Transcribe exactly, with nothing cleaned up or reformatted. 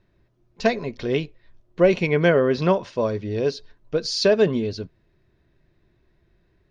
Technically, breaking a mirror is not five years, but seven years of